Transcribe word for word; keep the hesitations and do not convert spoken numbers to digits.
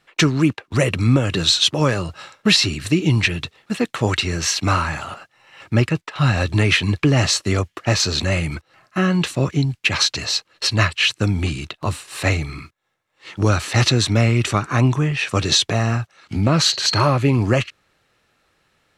to reap red murder's spoil, receive the injured with a courtier's smile, make a tired nation bless the oppressor's name, and for injustice snatch the meed of fame. Were fetters made for anguish, for despair, must starving wretch